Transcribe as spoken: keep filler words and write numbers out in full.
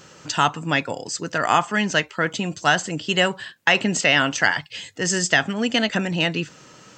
top of my goals. With their offerings like Protein Plus and Keto, I can stay on track. This is definitely going to come in handy